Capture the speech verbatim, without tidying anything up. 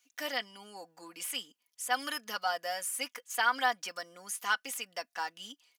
ಸಿಖ್ಖರನ್ನು ಒಗ್ಗೂಡಿಸಿ ಸಮೃದ್ಧವಾದ ಸಿಖ್ ಸಾಮ್ರಾಜ್ಯವನ್ನು ಸ್ಥಾಪಿಸಿದ್ದಕ್ಕಾಗಿ